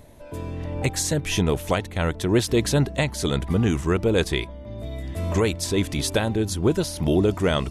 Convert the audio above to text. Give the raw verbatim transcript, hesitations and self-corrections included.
Exceptional flight characteristics and excellent maneuverability. Great safety standards with a smaller ground